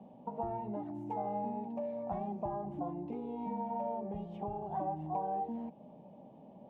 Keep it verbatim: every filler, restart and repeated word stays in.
Weihnachtszeit, ein Baum von dir mich hoch erfreut.